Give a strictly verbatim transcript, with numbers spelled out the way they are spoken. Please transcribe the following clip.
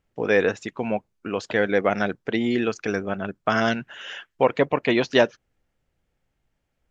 poder, así como los que le van al P R I, los que les van al P A N. ¿Por qué? Porque ellos ya